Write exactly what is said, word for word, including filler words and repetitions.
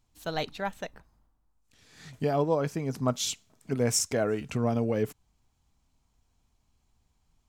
It's the late Jurassic. Yeah, although I think it's much less scary to run away from